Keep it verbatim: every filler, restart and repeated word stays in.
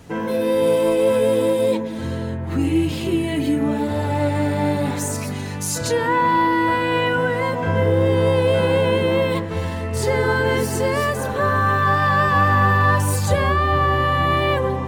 We hear you ask, stay with me till this is past. Stay with